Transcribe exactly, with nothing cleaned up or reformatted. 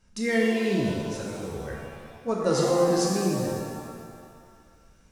Dear me, said the Lord, what does all this mean?